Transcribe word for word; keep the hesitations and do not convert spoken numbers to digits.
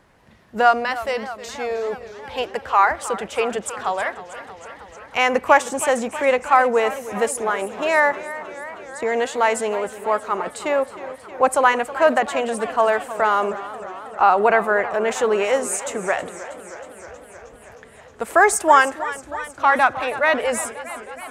the method to paint the car, so to change its color. And the question says you create a car with this line here. So you're initializing it with four comma two. What's a line of code that changes the color from uh, whatever it initially is to red? The first one, car.paintRed, is